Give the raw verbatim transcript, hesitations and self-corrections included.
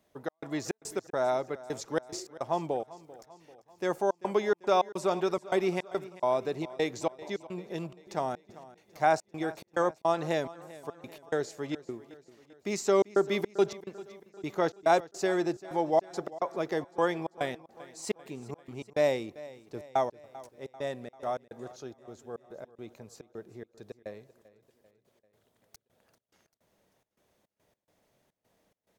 For God resists the proud, but gives grace to the humble. Therefore humble yourselves under the mighty hand of God, that he may exalt you in, in due time, casting your care upon him, for he cares for you. Be sober, be vigilant, because your adversary the devil walks about like a roaring lion, seeking whom he may devour. Amen. May God add richly to his word as we consider it here today.